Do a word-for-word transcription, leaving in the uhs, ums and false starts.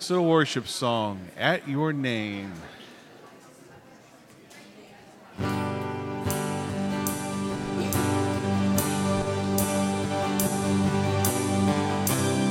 It's a worship song, At Your Name.